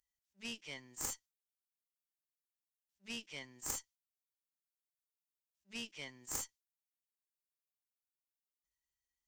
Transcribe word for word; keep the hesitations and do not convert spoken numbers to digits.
beacons, beacons, beacons.